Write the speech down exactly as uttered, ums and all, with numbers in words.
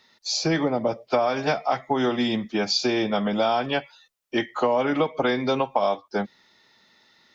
Segue una battaglia a cui Olimpia, Sena, Melania e Corilo prendono parte.